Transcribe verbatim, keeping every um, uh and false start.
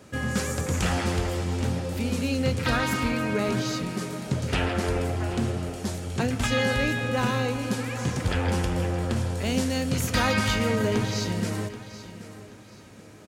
Feeding a conspiration until it dies. Enemy calculation.